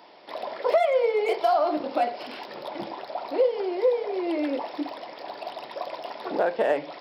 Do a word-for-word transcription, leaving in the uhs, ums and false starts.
It's all over the place. Okay.